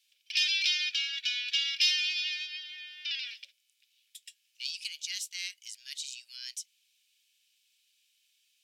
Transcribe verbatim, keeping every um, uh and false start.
Now you can adjust that as much as you want.